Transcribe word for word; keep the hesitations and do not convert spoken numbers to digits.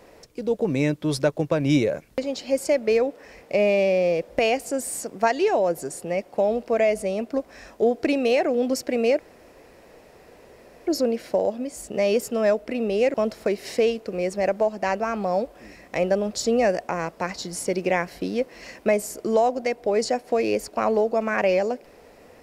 e documentos da companhia. A gente recebeu é, peças valiosas, né? Como, por exemplo, o primeiro, um dos primeiros uniformes, né? Esse não é o primeiro, quando foi feito mesmo, era bordado à mão, ainda não tinha a parte de serigrafia, mas logo depois já foi esse com a logo amarela.